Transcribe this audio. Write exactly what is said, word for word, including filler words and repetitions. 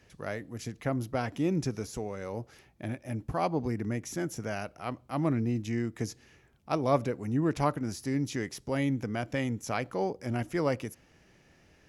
right, which it comes back into the soil. And and probably to make sense of that, I'm, I'm going to need you, because I loved it. When you were talking to the students, you explained the methane cycle, and I feel like it's